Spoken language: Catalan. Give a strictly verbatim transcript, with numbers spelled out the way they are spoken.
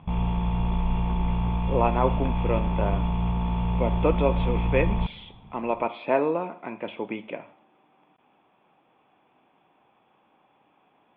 La nau confronta, per tots els seus vents, amb la parcel·la en què s'ubica.